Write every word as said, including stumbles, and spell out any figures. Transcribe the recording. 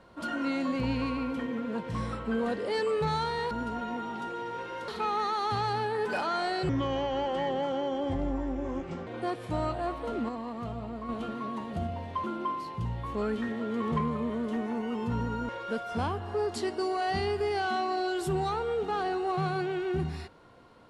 Believe what in my heart I know that forevermore for you. The clock will tick away the hours one by one.